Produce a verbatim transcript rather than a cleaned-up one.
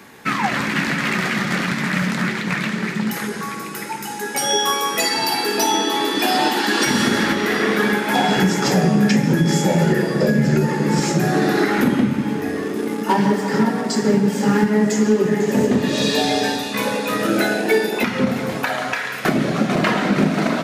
I have come to bring fire to the earth.